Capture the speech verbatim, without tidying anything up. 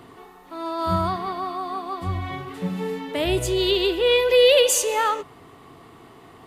啊，北京理想。